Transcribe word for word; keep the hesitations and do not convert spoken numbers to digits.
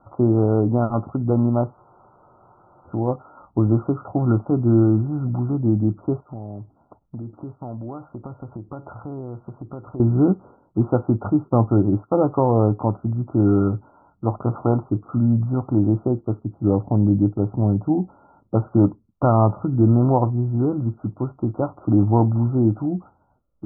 c'est, euh, y a un truc d'animation, tu vois. Aux effets, je trouve le fait de juste bouger des, des pièces en, des pièces en bois, je sais pas, ça fait pas très, ça fait pas très jeu, et ça fait triste un peu. Et je suis pas d'accord euh, quand tu dis que leur Clash Royale c'est plus dur que les échecs parce que tu dois apprendre les déplacements et tout, parce que t'as un truc de mémoire visuelle, vu que tu poses tes cartes, tu les vois bouger et tout,